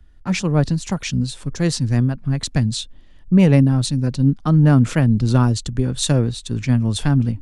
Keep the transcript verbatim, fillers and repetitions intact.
I shall write instructions for tracing them at my expense, merely announcing that an unknown friend desires to be of service to the General's family.